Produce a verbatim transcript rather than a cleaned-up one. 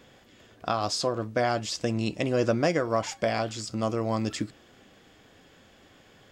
uh, sort of badge thingy. Anyway, the Mega Rush badge is another one that you